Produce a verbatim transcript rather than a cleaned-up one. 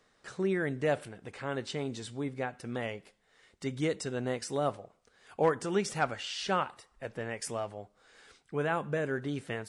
clear and definite the kind of changes we've got to make to get to the next level, or to at least have a shot at the next level. Without better defense,